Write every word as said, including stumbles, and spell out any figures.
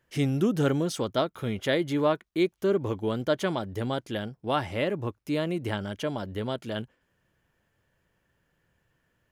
हिंदू धर्म स्वता खंयच्याय जिवाक एक तर भगवंताच्या माध्यमांतल्यान वा हेर भक्ती आनी ध्यानाच्या माध्यमांतल्यान